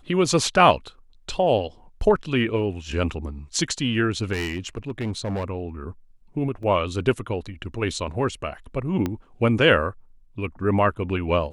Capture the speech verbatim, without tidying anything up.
He was a stout, tall, portly old gentleman, sixty years of age, but looking somewhat older, whom it was a difficulty to place on horseback, but who, when there, looked remarkably well.